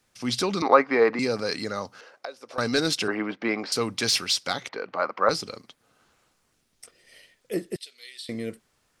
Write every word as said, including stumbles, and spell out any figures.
we still didn't like the idea that, you know, as the prime minister, he was being so disrespected by the president. It's amazing.